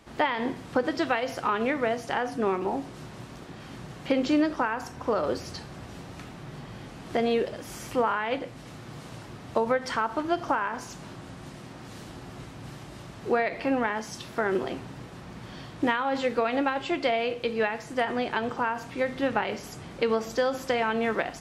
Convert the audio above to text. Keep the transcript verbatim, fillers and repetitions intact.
Then, put the device on your wrist as normal, pinching the clasp closed. Then you slide over top of the clasp where it can rest firmly. Now, as you're going about your day, if you accidentally unclasp your device, it will still stay on your wrist.